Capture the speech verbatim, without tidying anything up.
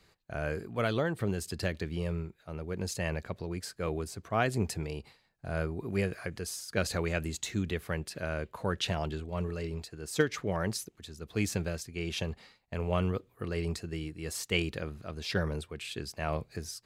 Uh, what I learned from this detective, Yim, on the witness stand a couple of weeks ago was surprising to me. Uh, we have, I've discussed how we have these two different uh, court challenges, one relating to the search warrants, which is the police investigation, and one re- relating to the the estate of, of the Shermans, which is now is